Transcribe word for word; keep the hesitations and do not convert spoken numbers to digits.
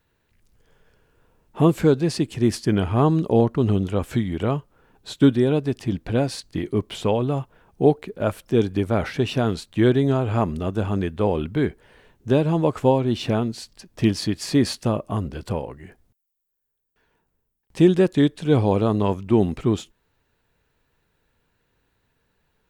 Han föddes i Kristinehamn artonhundrafyra, studerade till präst i Uppsala och efter diverse tjänstgöringar hamnade han i Dalby, där han var kvar i tjänst till sitt sista andetag. Till det yttre har han av domprost